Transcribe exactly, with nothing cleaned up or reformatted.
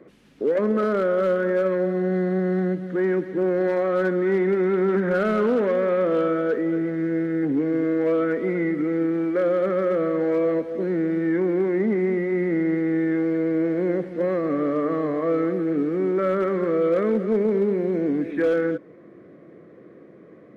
وما ينطق عن الهوى إن هو إلا وحي يوحى علمه شديد